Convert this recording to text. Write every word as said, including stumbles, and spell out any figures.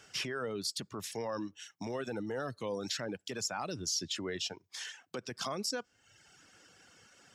heroes to perform more than a miracle and trying to get us out of this situation. But the concept